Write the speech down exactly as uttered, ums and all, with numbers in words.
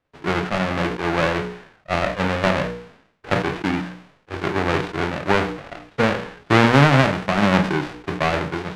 really trying to make their way, uh, and they haven't cut their teeth as it relates to the net worth. So, so when you don't have finances to buy the business